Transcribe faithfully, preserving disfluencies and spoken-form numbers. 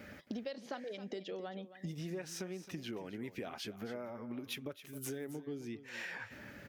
Diversamente giovani. I diversamente giovani, mi piace, ci battezzeremo così.